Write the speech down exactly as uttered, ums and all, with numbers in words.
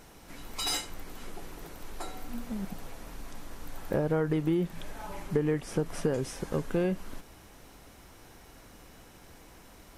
error D B delete success. Okay,